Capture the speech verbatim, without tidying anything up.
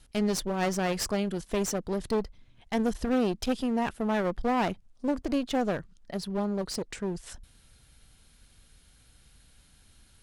In this wise I exclaimed with face uplifted, and the three, taking that for my reply, looked at each other as one looks at truth.